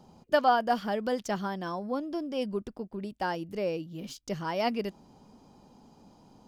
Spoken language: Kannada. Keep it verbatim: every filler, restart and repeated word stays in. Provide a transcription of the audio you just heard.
ಹಿತವಾದ ಹರ್ಬಲ್ ಚಹಾನ ಒಂದೊಂದೇ ಗುಟುಕು ಕುಡೀತಾ ಇದ್ರೆ ಎಷ್ಟ್ ಹಾಯಾಗಿರತ್ತೆ.